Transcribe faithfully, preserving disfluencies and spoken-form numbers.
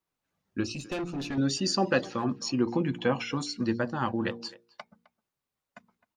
Le système fonctionne aussi sans plate-forme si le conducteur chausse des patins à roulettes.